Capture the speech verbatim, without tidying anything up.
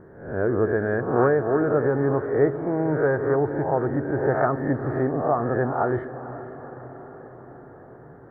Ja, über deine neue Rolle, da werden wir noch sprechen. Bei Servus T V, da gibt es ja ganz viel zu sehen, unter anderem alle